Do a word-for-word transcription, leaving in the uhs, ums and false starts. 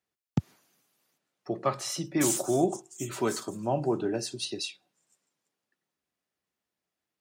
Pour participer aux cours, il faut être membre de l'association.